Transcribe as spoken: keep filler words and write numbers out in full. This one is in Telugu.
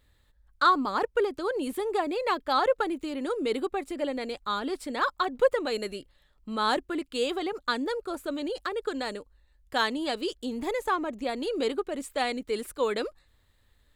ఆ మార్పులతో నిజంగానే నా కారు పనితీరును మెరుగుపరచగలననే ఆలోచన అద్భుతమైనది. మార్పులు కేవలం అందం కోసమని అనుకున్నాను, కానీ అవి ఇంధన సామర్థ్యాన్ని మెరుగుపరుస్తాయని తెలుసుకోవడం